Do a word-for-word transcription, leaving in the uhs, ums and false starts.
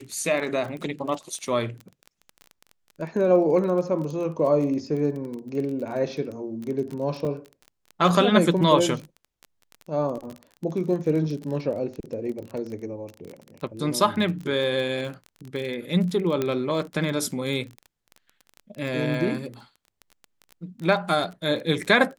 السعر ده ممكن يكون ارخص شويه. احنا لو قلنا مثلا بروسيسور كو اي سبعة جيل عاشر او جيل اتناشر، او خلينا يعني في هيكون في رينج اتناشر. اه ممكن يكون في رينج اتناشر الف تقريبا، حاجه زي كده برضه يعني. طب خلينا تنصحني ب بانتل ولا اللي هو التاني ده اسمه ايه؟ ام دي. آه... لا، آه... الكارت